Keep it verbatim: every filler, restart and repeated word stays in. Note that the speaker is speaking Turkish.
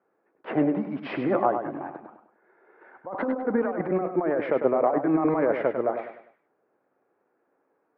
Kendi içini aydınlatma. Vakıflar bir aydınlatma yaşadılar, aydınlanma yaşadılar.